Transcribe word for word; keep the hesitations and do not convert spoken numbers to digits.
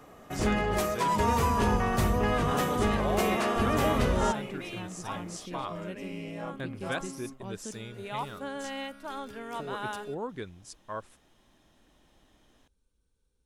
And vested in the same hands, for its organs are